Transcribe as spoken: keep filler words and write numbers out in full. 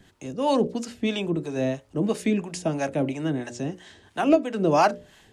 ஏதோ ஒரு புது ஃபீலிங் கொடுக்குது, ரொம்ப ஃபீல் குட் சாங்காக இருக்குது அப்படின்னு தான் நினச்சேன். நல்லா போய்ட்டு இந்த வார்த்தை